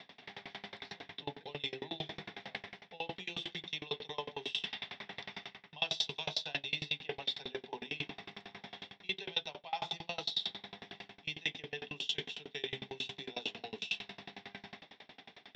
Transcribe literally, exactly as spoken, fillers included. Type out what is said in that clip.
το πονηρού, ο οποίος ποικιλοτρόπος μας βασανίζει και μας ταλαιπωρεί, είτε με τα πάθη μας, είτε και με τους εξωτερικούς πειρασμούς.